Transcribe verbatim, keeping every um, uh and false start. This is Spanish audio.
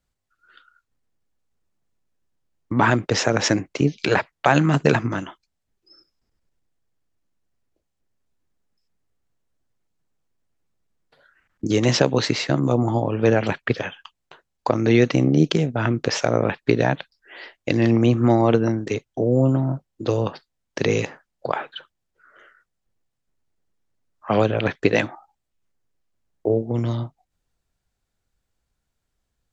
Vas a empezar a sentir las palmas de las manos. Y en esa posición vamos a volver a respirar. Cuando yo te indique, vas a empezar a respirar en el mismo orden de uno, dos, tres, cuatro. Ahora respiremos. uno,